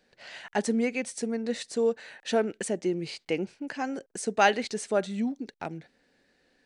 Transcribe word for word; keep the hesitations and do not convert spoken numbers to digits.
Also, mir geht's zumindest so, schon seitdem ich denken kann, sobald ich das Wort Jugendamt